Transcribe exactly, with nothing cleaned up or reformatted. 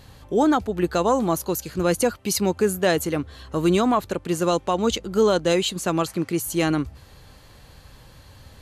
Он опубликовал в «Московских новостях» письмо к издателям. В нем автор призывал помочь голодающим самарским крестьянам.